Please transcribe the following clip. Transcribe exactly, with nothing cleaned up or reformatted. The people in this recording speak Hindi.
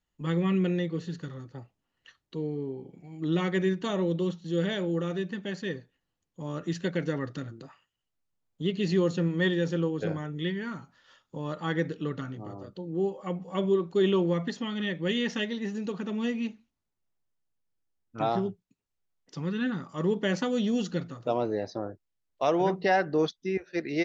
भगवान बनने की कोशिश कर रहा था। तो ला के दे देता, और वो दोस्त जो है वो उड़ा देते पैसे, और इसका कर्जा बढ़ता रहता। ये किसी और से, मेरे जैसे लोगों से अच्छा। मांग लेगा और आगे द- लौटा नहीं पाता। हाँ। तो वो अब अब वो कोई लोग वापस मांग रहे हैं, भाई ये साइकिल किसी दिन तो खत्म होएगी, क्योंकि वो, हाँ समझ रहे हैं ना, और वो पैसा वो यूज करता था। समझ गया समझ। और वो अगर, क्या दोस्ती फिर ये